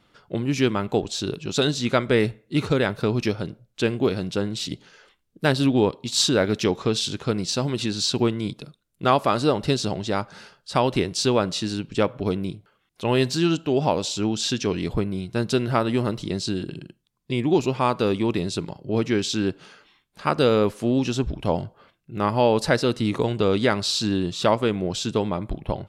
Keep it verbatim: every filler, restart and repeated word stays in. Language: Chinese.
我们就觉得蛮够吃的，就生食级干贝一颗两颗会觉得很珍贵很珍惜，但是如果一次来个九颗十颗，你吃后面其实是会腻的。然后反而是这种天使红虾超甜，吃完其实比较不会腻。总而言之就是多好的食物吃久了也会腻，但真的它的用餐体验是，你如果说它的优点是什么，我会觉得是它的服务就是普通，然后菜色提供的样式消费模式都蛮普通，